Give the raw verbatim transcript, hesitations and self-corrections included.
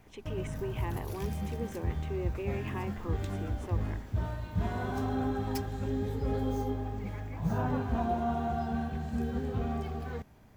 In such a case, we have at once to resort to a very high potency of sulfur.